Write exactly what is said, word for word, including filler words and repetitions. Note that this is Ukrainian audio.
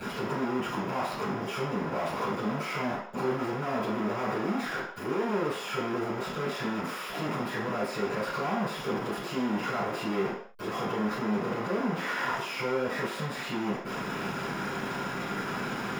Ручку пасткою. Чому пасткою? Тому що, коли ми зібрали тоді багато ліжк, виявилось, що для забезпечення в тій конфігурації, яка склалась, тобто в тій карті захоплених ліній передень, що херсонські